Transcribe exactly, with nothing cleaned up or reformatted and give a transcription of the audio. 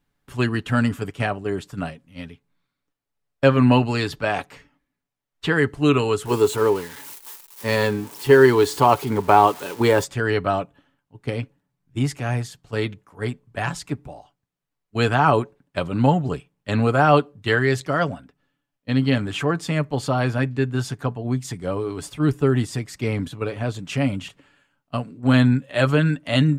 hopefully returning for the Cavaliers tonight, Andy. Evan Mobley is back. Terry Pluto was with us earlier, and Terry was talking about, we asked Terry about, okay, these guys played great basketball without Evan Mobley and without Darius Garland. And again, the short sample size, I did this a couple weeks ago. It was through thirty-six games, but it hasn't changed. Uh, when Evan and